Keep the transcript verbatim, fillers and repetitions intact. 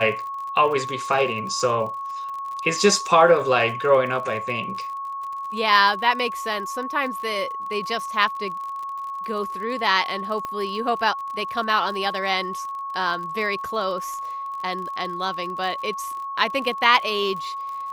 like always be fighting. So it's just part of like growing up, I think. Yeah, that makes sense. Sometimes the, they just have to go through that, and hopefully you hope out they come out on the other end um, very close and, and loving. But it's, I think at that age,